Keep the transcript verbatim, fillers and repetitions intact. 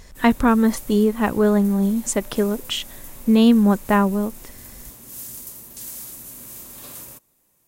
I promise thee that willingly, said Kilhuch. Name what thou wilt.